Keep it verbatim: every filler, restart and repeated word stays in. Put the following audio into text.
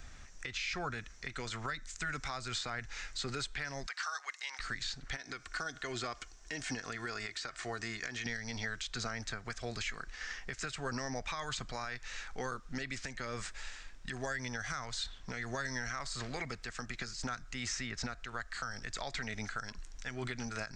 it's shorted. It goes right through the positive side. So this panel, the current would increase. The, pan the current goes up infinitely, really, except for the engineering in here. It's designed to withhold a short. If this were a normal power supply, or maybe think of your wiring in your house. Now, your wiring in your house is a little bit different because it's not D C, it's not direct current, it's alternating current, and we'll get into that